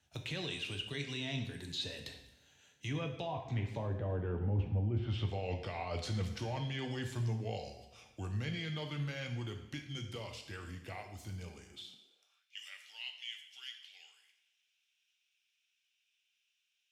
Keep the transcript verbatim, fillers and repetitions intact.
Achilles was greatly angered and said, "You have balked me, Far Darter, most malicious of all gods, and have drawn me away from the wall, where many another man would have bitten the dust ere he got within Ilius.